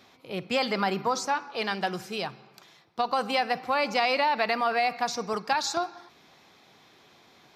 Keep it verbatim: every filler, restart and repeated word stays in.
eh, piel de mariposa en Andalucía. Pocos días después ya era, veremos a ver caso por caso,